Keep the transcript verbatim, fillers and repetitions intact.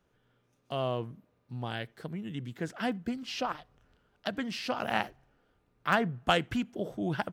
of my community, because I've been shot. I've been shot at. I by people who have